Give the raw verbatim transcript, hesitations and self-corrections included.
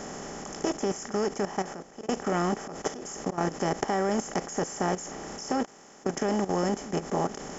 It is good to have a playground for kids while their parents exercise so children won't be bored.